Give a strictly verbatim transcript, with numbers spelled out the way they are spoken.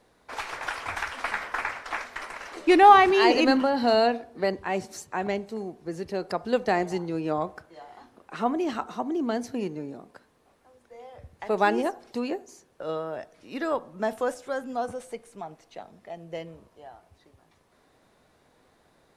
You know, I mean... I remember her when I, I went to visit her a couple of times in New York. Yeah. How many, how, how many months were you in New York? I was there. For one year? Two years? Uh, you know, my first one was a six-month chunk, and then, yeah, three months.